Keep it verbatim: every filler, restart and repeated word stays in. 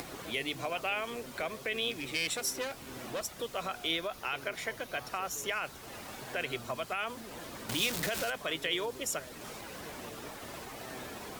यदि भवतां कम्पेनी विशेषस्य वस्तुतः एव आकर्षककथा स्यात् तर्हि भवतां दीर्घतरपरिचयोऽपि सः